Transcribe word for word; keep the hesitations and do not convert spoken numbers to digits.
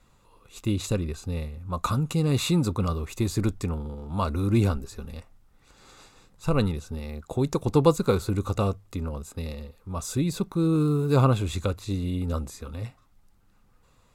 否定したりですね、まあ、関係ない親族などを否定するっていうのも、まあ、ルール違反ですよね。さらにですね、こういった言葉遣いをする方っていうのはですね、まあ、推測で話をしがちなんですよね。